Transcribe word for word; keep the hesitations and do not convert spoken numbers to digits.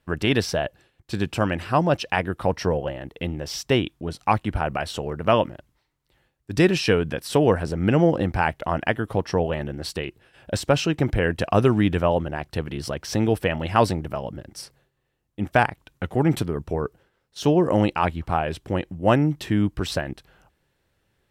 or data set to determine how much agricultural land in the state was occupied by solar development. The data showed that solar has a minimal impact on agricultural land in the state, especially compared to other redevelopment activities like single-family housing developments. In fact, according to the report, solar only occupies zero point one two percent